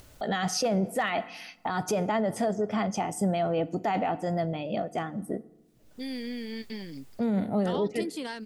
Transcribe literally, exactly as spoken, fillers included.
那现在啊，简单的测试看起来是没有，也不代表真的没有这样子。嗯嗯嗯嗯嗯，然后听起来